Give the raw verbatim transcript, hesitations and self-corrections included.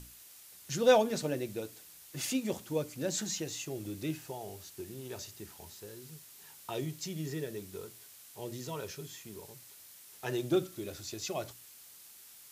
Je voudrais revenir sur l'anecdote. Figure-toi qu'une association de défense de l'université française a utilisé l'anecdote en disant la chose suivante. Anecdote que l'association a trouvée